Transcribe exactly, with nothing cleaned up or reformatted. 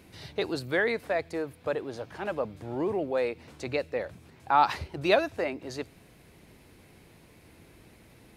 It was very effective, but it was a kind of a brutal way to get there. Uh, the other thing is if